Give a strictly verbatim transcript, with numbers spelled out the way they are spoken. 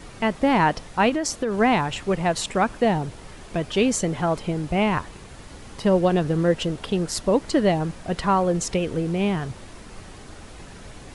At that, Idas the Rash would have struck them, but Jason held him back, till one of the merchant kings spoke to them, a tall and stately man.